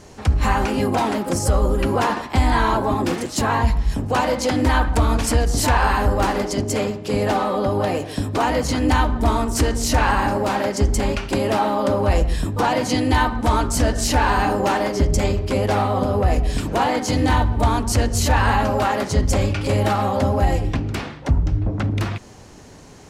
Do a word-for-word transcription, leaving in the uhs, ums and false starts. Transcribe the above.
How you want it, but so do I, and I wanted to try. Why did you not want to try? Why did you take it all away? Why did you not want to try? Why did you take it all away? Why did you not want to try? Why did you take it all away? Why did you not want to try? Why did you take it all away?